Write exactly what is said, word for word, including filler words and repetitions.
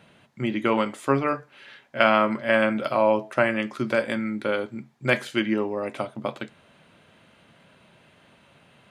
me to go in further, um, and I'll try and include that in the next video where I talk about the